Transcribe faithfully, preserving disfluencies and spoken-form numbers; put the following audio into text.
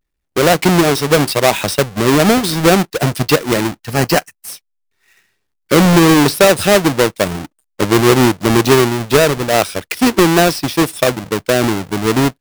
ولكني انصدمت صراحة صدمة، يعني مو انصدمت انفجأت، يعني تفاجأت انه الاستاذ خالد البلطاني ابو الوليد لما جينا نجارب الاخر، كثير من الناس يشوف خالد البلطاني وابو الوليد